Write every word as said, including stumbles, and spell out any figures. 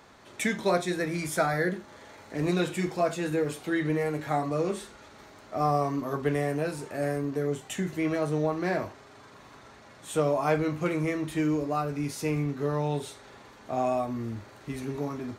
two clutches that he sired. And in those two clutches, there was three banana combos, um, or bananas, and there was two females and one male. So I've been putting him to a lot of these same girls. Um, he's been going to the